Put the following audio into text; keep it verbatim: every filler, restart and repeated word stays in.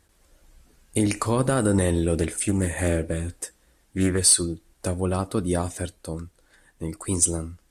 Il coda ad anello del fiume Herbert vive sul tavolato di Atherton, nel Queensland.